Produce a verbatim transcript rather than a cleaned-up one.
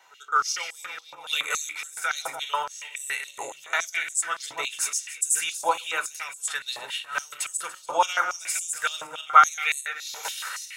or showing him, like, criticizing, you know, and after his hundred days to see what he has accomplished in this. Now, in terms of what I want to see done by them,